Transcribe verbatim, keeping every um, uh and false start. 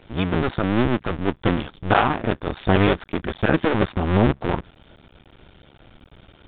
именно сомнений как будто нет. Да, это советский писатель, в основном Курб.